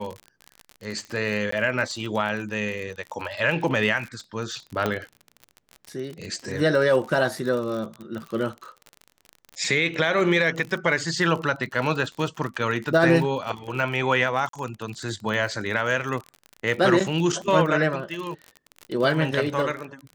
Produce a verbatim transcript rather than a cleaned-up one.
este, eran así igual de, de comer, eran comediantes, pues, valga. Sí, este, ya lo voy a buscar, así lo, los conozco. Sí, claro, y mira, ¿qué te parece si lo platicamos después? Porque ahorita Dale. tengo a un amigo ahí abajo, entonces voy a salir a verlo. Eh, pero fue un gusto no hablar problema. contigo. Igualmente, Me encantó hablar contigo.